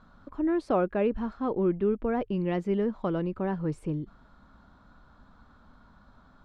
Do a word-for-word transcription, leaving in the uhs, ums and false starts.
খনৰ চৰকাৰী ভাষা উৰ্দুৰ পৰা ইংৰাজীলৈ সলনি কৰা হৈছিল।